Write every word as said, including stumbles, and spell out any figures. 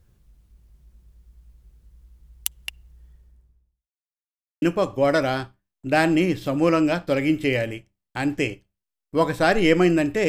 ఇనుప గోడరా, దాన్ని సమూలంగా తొలగించేయాలి. అంతే. ఒకసారి ఏమైందంటే